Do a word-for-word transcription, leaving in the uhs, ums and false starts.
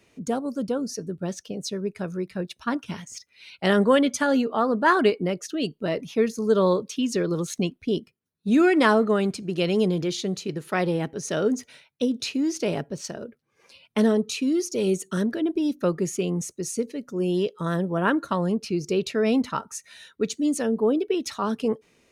double the dose of the Breast Cancer Recovery Coach podcast. And I'm going to tell you all about it next week, but here's a little teaser, a little sneak peek. You are now going to be getting, in addition to the Friday episodes, a Tuesday episode. And on Tuesdays, I'm going to be focusing specifically on what I'm calling Tuesday Terrain Talks, which means I'm going to be talking